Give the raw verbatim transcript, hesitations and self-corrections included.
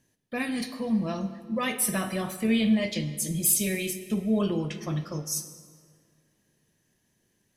Bernard Cornwell writes about the Arthurian legends in his series The Warlord Chronicles.